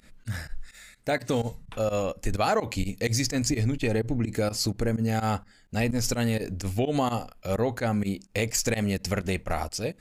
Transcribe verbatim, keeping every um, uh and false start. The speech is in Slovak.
Takto, uh, tie dva roky existencie Hnutia Republika sú pre mňa na jednej strane dvoma rokami extrémne tvrdej práce,